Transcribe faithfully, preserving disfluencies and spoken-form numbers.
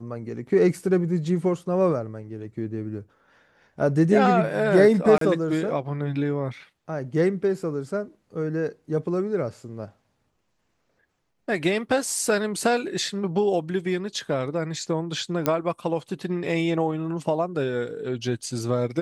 alman gerekiyor. Ekstra bir de GeForce Now'a vermen gerekiyor diye biliyorum. Ya dediğin gibi Ya Game evet, Pass aylık bir alırsan, aboneliği var. ha, Game Pass alırsan öyle yapılabilir aslında. Ya Game Pass hani misal şimdi bu Oblivion'ı çıkardı. Hani işte onun dışında galiba Call of Duty'nin en yeni oyununu falan da e, ücretsiz verdi.